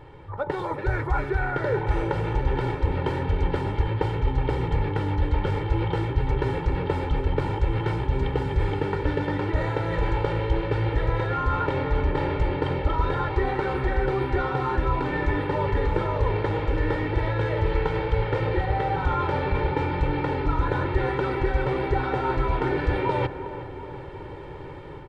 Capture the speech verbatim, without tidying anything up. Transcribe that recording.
A todos les valle!